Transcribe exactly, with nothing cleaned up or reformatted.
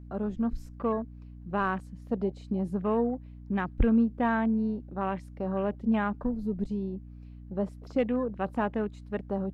Rožnovsko vás srdečně zvou na promítání Valašského letňáku v Zubří ve středu dvacátého čtvrtého